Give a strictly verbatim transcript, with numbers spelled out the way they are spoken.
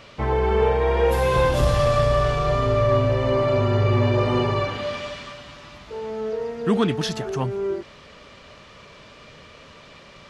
如果你不是假装，